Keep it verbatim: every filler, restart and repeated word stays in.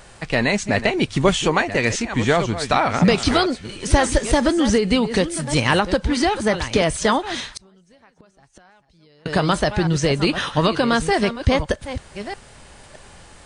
Canet ce matin, mais qui va sûrement intéresser plusieurs auditeurs. Hein? Ben, qui va, ça, ça, ça va nous aider au quotidien. Alors, tu as plusieurs applications. Tu vas nous dire à quoi ça sert, puis euh, comment ça peut nous aider. On va commencer avec Pet